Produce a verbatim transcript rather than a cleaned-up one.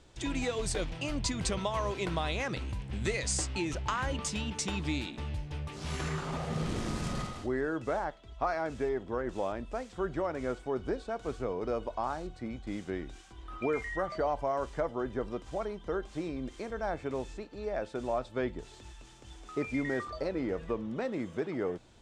Studios of Into Tomorrow in Miami, this is I T T V. We're back. Hi, I'm Dave Graveline. Thanks for joining us for this episode of I T T V. We're fresh off our coverage of the twenty thirteen International C E S in Las Vegas. If you missed any of the many videos